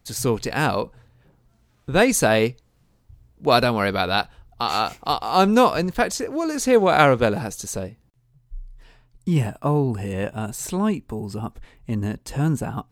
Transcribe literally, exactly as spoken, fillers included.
to sort it out. They say, well, don't worry about that. I, I, I'm not. In fact, well, let's hear what Arabella has to say. Yeah, Ol here, uh, slight balls up in that turns out